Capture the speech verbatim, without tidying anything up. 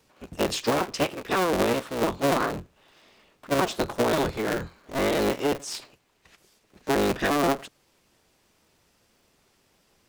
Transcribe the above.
it's draw, taking power away from the horn, pretty much the coil here, and it's bringing power up to